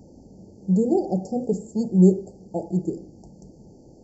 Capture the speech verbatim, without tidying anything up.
Do not attempt to feed milk or eat it.